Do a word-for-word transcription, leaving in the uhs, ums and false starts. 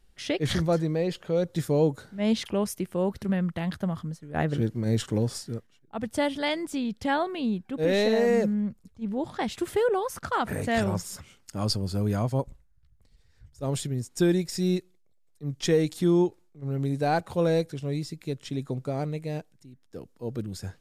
geschickt. Ist einfach die meist gehörte Folge. Meist geloste Folge, darum haben wir gedacht, da machen wir es Revival. Wird meist gelost, ja. Aber zuerst, Lenzi, tell me, du bist äh. ähm, die Woche, hast du viel los gehabt? Hey, krass. Also, was soll ich anfangen? Am Samstag war ich in Zürich, gewesen, im J Q, mit einem Militärkollegen, das ist noch easy, hat Chili con Carne gegeben, tipptopp, oben raus.